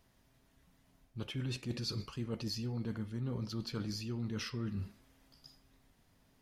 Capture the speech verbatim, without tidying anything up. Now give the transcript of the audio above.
Natürlich geht es um Privatisierung der Gewinne und Sozialisierung der Schulden.